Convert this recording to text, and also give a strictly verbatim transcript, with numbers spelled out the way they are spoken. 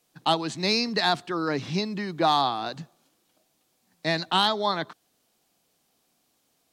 I was named after a Hindu god, and I want to